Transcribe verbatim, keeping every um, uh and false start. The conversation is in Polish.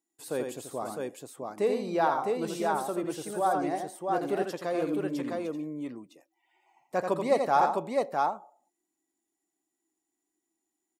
w sobie przesłanie. Swoje przesłanie. Ty i ja, ty nosimy ja w sobie przesłanie, przesłanie, na które czekają, które inni, czekają ludzie. inni ludzie. Ta, ta kobieta, kobieta